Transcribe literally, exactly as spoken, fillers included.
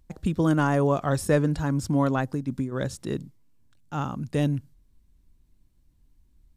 Black people in Iowa are seven times more likely to be arrested um, than